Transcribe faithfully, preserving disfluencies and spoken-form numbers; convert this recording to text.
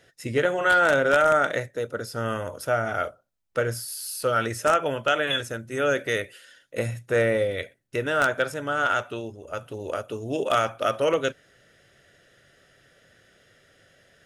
Si quieres una de verdad, este, perso- o sea, personalizada como tal, en el sentido de que este, tienden a adaptarse más a tu, a tu, a tu, gu- a, a todo lo que